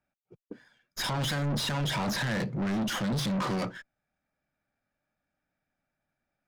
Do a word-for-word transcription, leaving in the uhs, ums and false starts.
苍山香茶菜为唇形科